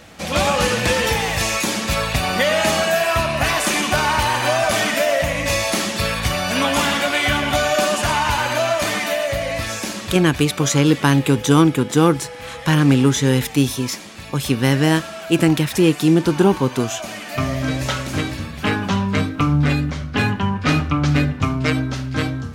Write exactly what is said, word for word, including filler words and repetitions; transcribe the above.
Και να πεις πως έλειπαν και ο Τζον και ο Τζόρτζ, παραμιλούσε ο Ευτύχης. Όχι βέβαια, ήταν και αυτοί εκεί με τον τρόπο τους.